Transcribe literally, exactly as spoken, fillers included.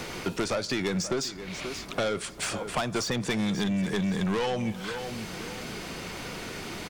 precisely against this. Uh, f find the same thing in, in, in Rome.